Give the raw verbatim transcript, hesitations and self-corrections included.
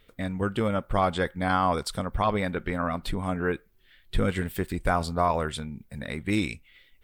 And we're doing a project now that's going to probably end up being around two hundred thousand dollars, two hundred fifty thousand dollars in, in A V.